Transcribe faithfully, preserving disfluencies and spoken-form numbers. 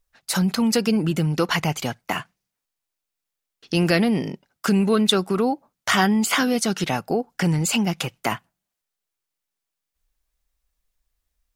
전통적인 믿음도 받아들였다. 인간은 근본적으로 반사회적이라고 그는 생각했다.